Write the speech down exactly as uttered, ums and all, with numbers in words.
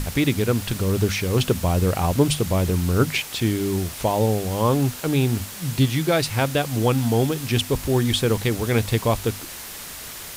happy to get them to go to their shows, to buy their albums, to buy their merch, to follow along. I mean, did you guys have that one moment just before you said, okay, we're going to take off the